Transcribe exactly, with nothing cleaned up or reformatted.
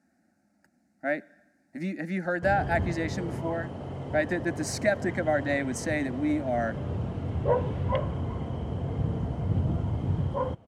Right? Have you, have you heard that accusation before? Right? That, that the skeptic of our day would say that we are